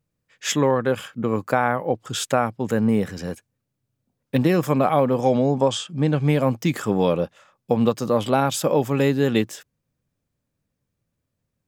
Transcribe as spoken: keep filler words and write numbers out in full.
slordig door elkaar opgestapeld en neergezet. Een deel van de oude rommel was min of meer antiek geworden, omdat het als laatste overleden lid